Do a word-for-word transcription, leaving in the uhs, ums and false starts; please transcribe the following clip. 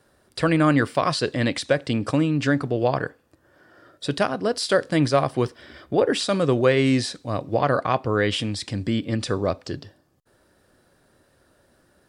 turning on your faucet and expecting clean, drinkable water. So Todd, let's start things off with what are some of the ways uh, water operations can be interrupted?